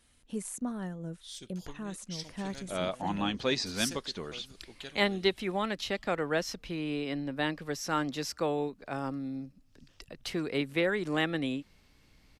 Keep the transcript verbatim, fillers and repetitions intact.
His smile of impersonal courtesy. Uh, online places and bookstores. And if you want to check out a recipe in the Vancouver Sun, just go um, to a very lemony